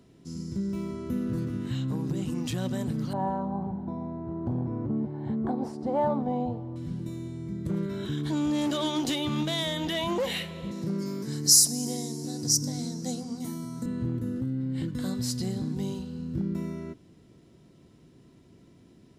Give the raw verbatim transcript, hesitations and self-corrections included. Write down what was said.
A raindrop in a cloud, I'm still me, and it don't demanding, sweet and understanding, I'm still me.